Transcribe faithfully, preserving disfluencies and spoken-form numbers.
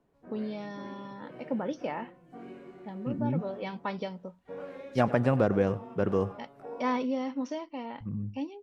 punya eh kebalik ya. Dumbbell mm-hmm. barbell yang panjang tuh. Yang panjang barbell, barbell. Ya, ya iya, maksudnya kayak hmm. kayaknya